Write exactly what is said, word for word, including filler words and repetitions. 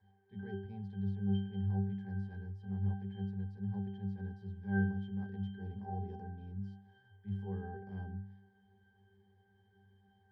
to great pains to distinguish between healthy transcendence and unhealthy transcendence, and healthy transcendence is very much about integrating all the other needs before um,